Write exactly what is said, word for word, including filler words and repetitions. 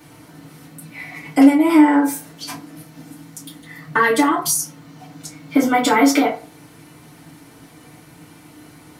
And then I have eye drops, because my dry skin.